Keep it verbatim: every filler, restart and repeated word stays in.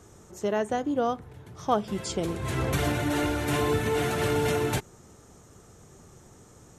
رضوی را خواهید شنید.